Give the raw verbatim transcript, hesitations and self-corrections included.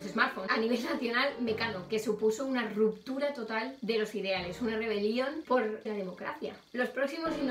smartphones. A nivel nacional, Mecano, que supuso una ruptura total de los ideales, una rebelión por la democracia. Los próximos